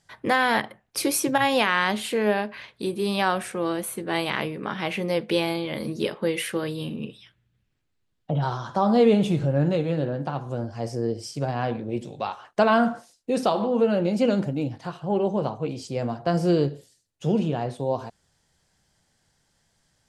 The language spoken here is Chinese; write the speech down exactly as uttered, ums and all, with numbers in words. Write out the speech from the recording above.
那去西班牙是一定要说西班牙语吗？还是那边人也会说英语呀？哎呀，到那边去，可能那边的人大部分还是西班牙语为主吧。当然，有少部分的年轻人肯定他或多或少会一些嘛，但是主体来说还。